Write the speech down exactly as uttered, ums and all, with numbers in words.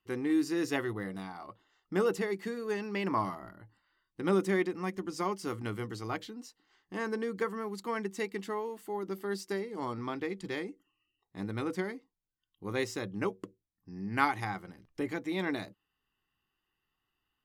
The news is everywhere now. Military coup in Myanmar. The military didn't like the results of November's elections, and the new government was going to take control for the first day on Monday, today. And the military? Well, they said, nope, not having it. They cut the internet.